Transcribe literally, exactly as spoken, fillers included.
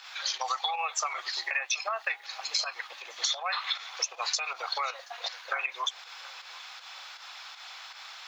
Новый год, самые такие горячие даты, они сами хотели бусовать, потому что там цены доходят крайне грустно.